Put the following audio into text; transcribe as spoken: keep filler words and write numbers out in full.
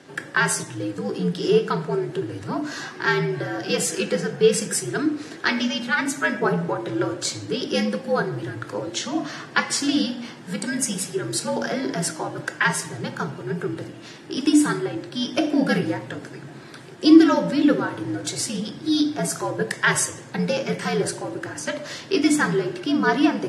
Acid లేదు, ఇంక ఏ component లేదు. And yes it is a basic serum. And ఇది ట్రాన్స్పరెంట్ వైట్ బాటిల్లో వచ్చింది. ఎందుకు అని మీరు అనుకోవచ్చు. యాక్చువల్లీ విటమిన్ సి సీరమ్స్ లో ఎల్ అస్కార్బిక్ యాసిడ్ అనే కంపోనెంట్ ఉంటుంది. ఇది సన్లైట్ కి ఎక్కువగా రియాక్ట్ అవుతుంది. ఇందులో వీళ్ళు వాడింది వచ్చేసి ఈ అస్కార్బిక్ యాసిడ్ అంటే ఎథైల్ అస్కార్బిక్ యాసిడ్. ఇది సన్లైట్ కి మరీ అంత